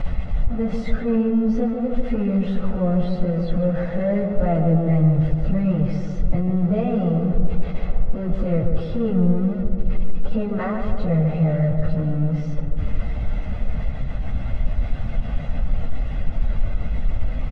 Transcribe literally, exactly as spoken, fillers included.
The screams of the fierce horses were heard by the men of Thrace, and they, with their king, came after Heracles.